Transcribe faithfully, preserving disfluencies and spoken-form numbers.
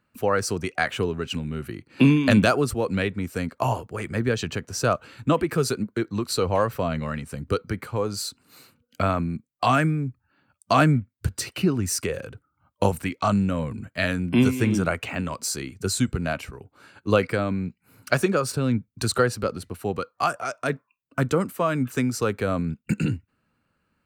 before I saw the actual original movie. Mm. And that was what made me think, oh, wait, maybe I should check this out. Not because it, it looks so horrifying or anything, but because um, I'm I'm particularly scared of the unknown and mm. the things that I cannot see, the supernatural. Like, um, I think I was telling Disgrace about this before, but I I, I, I don't find things like... Um,